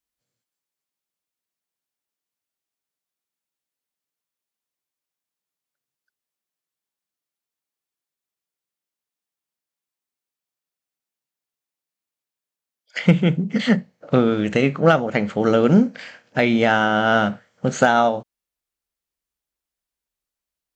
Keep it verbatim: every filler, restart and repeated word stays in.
Ừ, thế cũng là một thành phố lớn. Ây da, không sao.